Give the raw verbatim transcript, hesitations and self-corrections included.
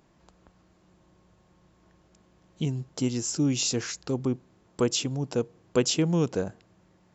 интересуешься чтобы почему то почему то